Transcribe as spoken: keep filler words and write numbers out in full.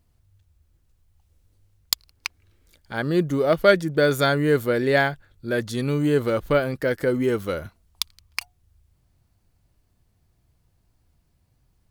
Ami ɖu eƒe dzigbezã wuievelia le dzinu wuieve ƒe ŋkeke wuieve.